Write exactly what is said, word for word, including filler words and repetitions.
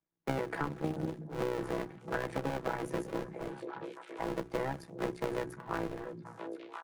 The accompanying music gradually rises in pitch, and the dance reaches its climax.